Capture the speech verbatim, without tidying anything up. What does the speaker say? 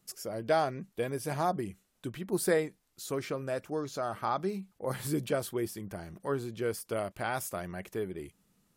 are done, then it's a hobby. Do people say social networks are a hobby? Or is it just wasting time? Or is it just a pastime activity?